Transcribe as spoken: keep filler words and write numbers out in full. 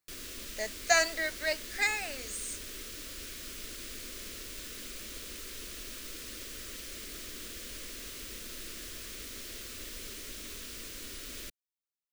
The Thunderbreak craze.